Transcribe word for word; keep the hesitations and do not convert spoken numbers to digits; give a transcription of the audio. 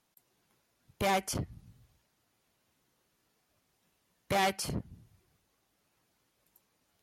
пять пять